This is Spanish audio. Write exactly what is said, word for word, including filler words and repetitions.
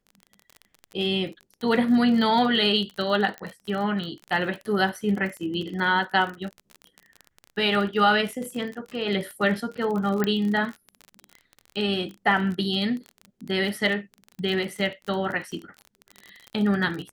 eh, tú eres muy noble y toda la cuestión y tal vez tú das sin recibir nada a cambio, pero yo a veces siento que el esfuerzo que uno brinda eh, también debe ser, debe ser todo recíproco en una amistad.